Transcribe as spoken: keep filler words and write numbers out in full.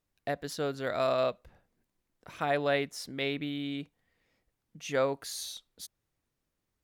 Episodes are up. Highlights, maybe. Jokes.